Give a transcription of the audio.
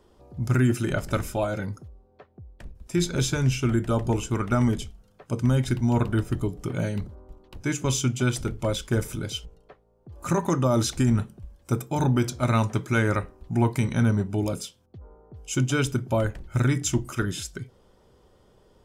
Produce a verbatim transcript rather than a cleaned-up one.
Briefly after firing. This essentially doubles your damage, but makes it more difficult to aim. This was suggested by Skeffles. Crocodile skin that orbits around the player, blocking enemy bullets. Suggested by Ritsu Christi.